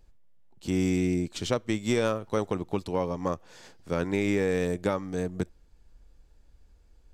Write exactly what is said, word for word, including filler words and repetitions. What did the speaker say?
כי כששאפי הגיע, קודם כל בכל תרועה רמה, ואני גם